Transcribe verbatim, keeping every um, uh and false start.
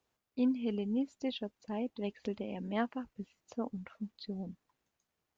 In hellenistischer Zeit wechselte er mehrfach Besitzer und Funktion.